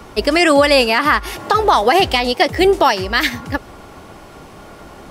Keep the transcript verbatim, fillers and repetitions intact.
ก็ไม่รู้อะไรอย่างเงี้ยค่ะต้องบอกว่าเหตุการณ์นี้เกิดขึ้นบ่อยมาก